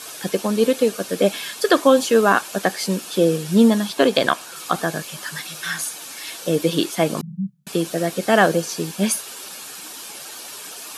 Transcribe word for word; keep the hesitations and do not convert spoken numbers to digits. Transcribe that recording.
立て込んでいるということで、ちょっと今週は私、にじゅうななひとりでのお届けとなります。えー、ぜひ最後まで見ていただけたら嬉しいです。